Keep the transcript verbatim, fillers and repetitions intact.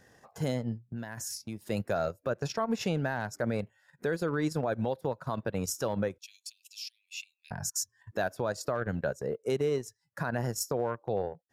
ten masks you think of. But the Strong Machine mask, I mean, there's a reason why multiple companies still make jokes off the Strong Machine masks. That's why Stardom does it. It is kind of historical